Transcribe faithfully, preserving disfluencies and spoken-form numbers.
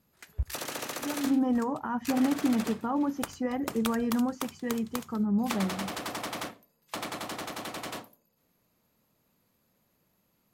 Pierre Gimeno a affirmé qu'il n'était pas homosexuel et voyait l'homosexualité comme mauvaise.